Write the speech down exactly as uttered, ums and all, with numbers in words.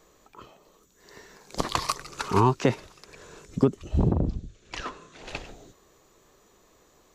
Oke, good.